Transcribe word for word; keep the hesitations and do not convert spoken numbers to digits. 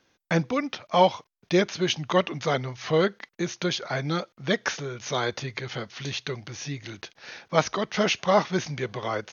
Ein Bund, auch der zwischen Gott und seinem Volk, ist durch eine wechselseitige Verpflichtung besiegelt. Was Gott versprach, wissen wir bereits.